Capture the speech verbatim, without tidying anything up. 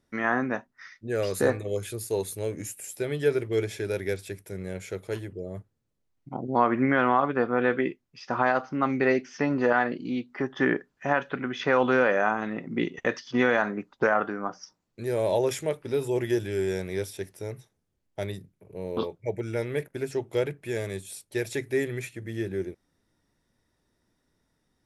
yani de. Ya sen İşte de başın sağ olsun abi. Üst üste mi gelir böyle şeyler gerçekten ya? Şaka gibi ha. vallahi bilmiyorum abi de böyle bir işte hayatından biri eksilince yani iyi kötü her türlü bir şey oluyor ya. Yani bir etkiliyor yani ilk duyar duymaz. Ya alışmak bile zor geliyor yani gerçekten. Hani o, kabullenmek bile çok garip yani. Hiç gerçek değilmiş gibi geliyor.